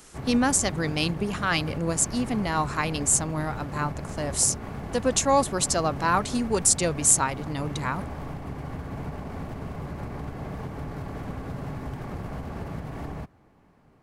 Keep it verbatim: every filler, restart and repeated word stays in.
He must have remained behind and was even now hiding somewhere about the cliffs. The patrols were still about, he would still be sighted, no doubt.